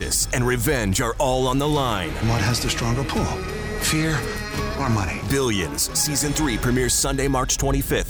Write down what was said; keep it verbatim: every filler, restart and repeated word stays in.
and revenge are all on the line. What has the stronger pull? Fear or money? Billions. Season three premieres Sunday, March twenty-fifth.